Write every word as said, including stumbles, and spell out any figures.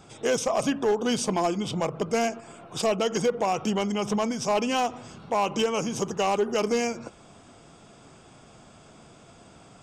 इस असीं टोटली समाज नूं समर्पित हैं। साडा किसी पार्टीबंदी नाल संबंधी सारियां पार्टियां दा असीं सत्कार करते हैं।